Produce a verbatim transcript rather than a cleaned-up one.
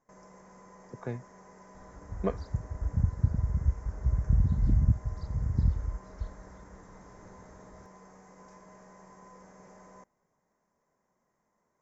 Ok. Mas...